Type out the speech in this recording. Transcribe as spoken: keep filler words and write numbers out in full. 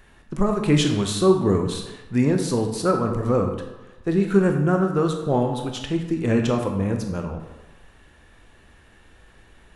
The provocation was so gross, the insult so unprovoked, that he could have none of those qualms which take the edge off a man's mettle.